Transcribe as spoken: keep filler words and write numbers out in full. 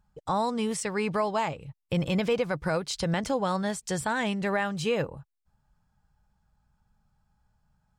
All new Cerebral Way, an innovative approach to mental wellness designed around you.